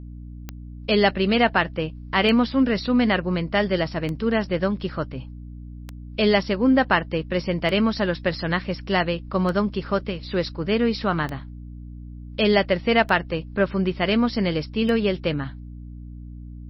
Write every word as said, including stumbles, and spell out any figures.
En la primera parte, haremos un resumen argumental de las aventuras de Don Quijote. En la segunda parte, presentaremos a los personajes clave, como Don Quijote, su escudero y su amada. En la tercera parte, profundizaremos en el estilo y el tema.